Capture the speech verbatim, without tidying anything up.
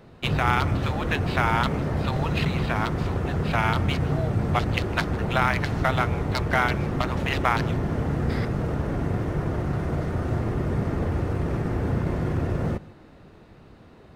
สาม ศูนย์ หนึ่ง สาม ศูนย์ สี่ สาม ศูนย์ หนึ่ง สามมีผู้บาดเจ็บหนักหนึ่งรายกำลังทำการปฐมพยาบาลอยู่